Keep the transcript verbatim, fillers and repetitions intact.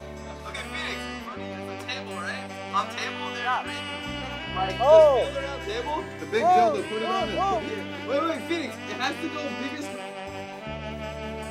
Okay, Phoenix, in front of you is a table, right? On table, there's yeah. ring. Like, oh! The spin around table? The big oh, Zelda, put it oh, on it. Oh. Wait, wait, Phoenix, it has to go biggest